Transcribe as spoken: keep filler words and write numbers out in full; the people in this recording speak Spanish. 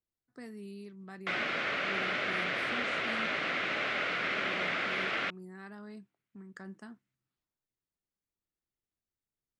Pedir variedad. Podría pedir sushi, podría pedir comida árabe, me encanta.